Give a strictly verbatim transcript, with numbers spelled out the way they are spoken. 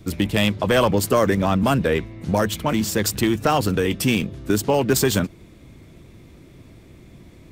became available starting on Monday, March twenty-sixth two thousand eighteen. This bold decision